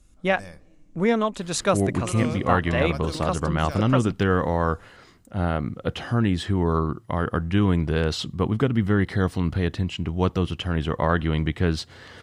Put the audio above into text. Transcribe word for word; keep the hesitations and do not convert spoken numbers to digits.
Yet, we are not to discuss well, the customs we can't be arguing out of both sides of our mouth. And I know that there are um, attorneys who are, are, are doing this, but we've got to be very careful and pay attention to what those attorneys are arguing, because